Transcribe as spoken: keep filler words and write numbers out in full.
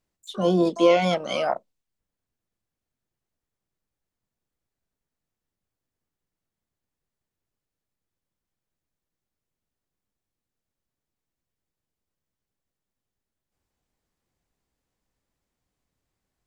所以别人也没有。